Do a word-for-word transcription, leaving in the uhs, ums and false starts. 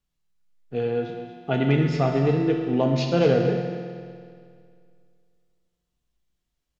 Ee, animenin sahnelerini de kullanmışlar herhalde.